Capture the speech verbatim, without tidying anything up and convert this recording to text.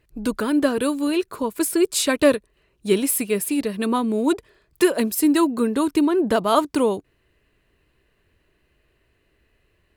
دکاندارو وٲلۍ خوفہٕ سٕتۍ شٹر ییٚلہ سیٲسی رہنما موٗد تہٕ أمۍ سٕنٛدیو گنڈو تمن دباو تروو۔